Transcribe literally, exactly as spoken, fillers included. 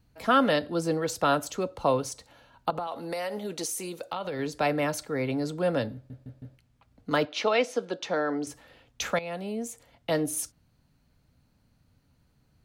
Comment was in response to a post about men who deceive others by masquerading as women. My choice of the terms trannies and